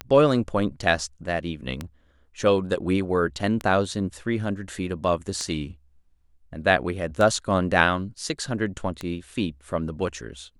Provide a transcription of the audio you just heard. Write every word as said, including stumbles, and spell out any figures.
boiling point test that evening showed that we were ten thousand three hundred feet above the sea, and that we had thus gone down six hundred twenty feet from the butchers.